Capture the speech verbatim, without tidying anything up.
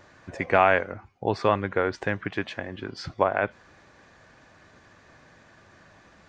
Antigayo also undergoes temperature changes via atmospheric